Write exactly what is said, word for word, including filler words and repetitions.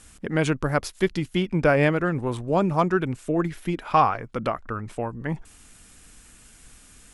It measured perhaps fifty feet in diameter and was one hundred forty feet high, the doctor informed me.